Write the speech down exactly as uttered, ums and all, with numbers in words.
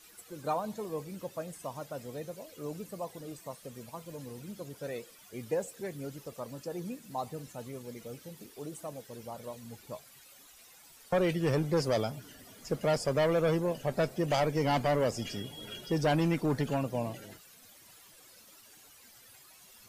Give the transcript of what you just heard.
ग्रामांचल रोगी सहायता जोगाइदेव रोगी सेवा को नहीं स्वास्थ्य विभाग और रोगी भितर यह डेस्क रे नियोजित कर्मचारी ही माध्यम साजिबे बोली कहते ओडिशा मो परिवार मुख्य और ये हेल्प डेस्क वाला से प्राय सदाबले रहिबो हठात के बाहर के गाँ पार आसी से जानी कौटी कौन कौन